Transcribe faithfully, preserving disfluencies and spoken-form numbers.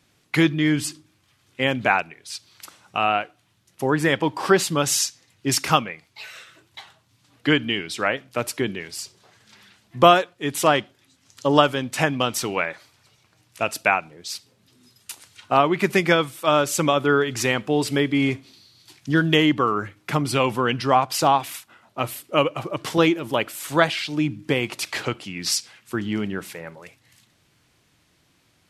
good news and bad news. Uh, for example, Christmas is coming. Good news, right? That's good news. But it's like eleven, ten months away. That's bad news. Uh, we could think of uh, some other examples. Maybe your neighbor comes over and drops off a, a, a plate of like freshly baked cookies for you and your family.